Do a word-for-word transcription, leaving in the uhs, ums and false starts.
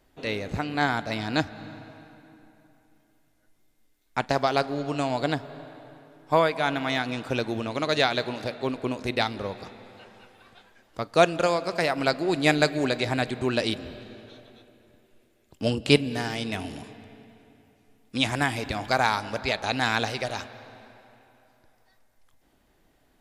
แต่ทั้งหน้าแต่อย่างนะอัตบะlagu buno kan hoi kan namanya yang ke lagu buno kanก็จะlagu kuno kuno tidang roka pakan roka kayak melagu nyan lagu lagi hana judul lain mungkin na ini mi hana he tengok karang berarti tanah lah karang